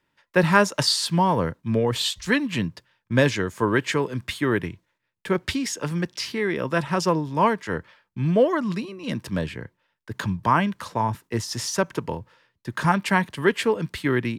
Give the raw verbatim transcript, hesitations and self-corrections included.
that has a smaller, more stringent measure for ritual impurity to a piece of material that has a larger, more lenient measure, the combined cloth is susceptible to contract ritual impurity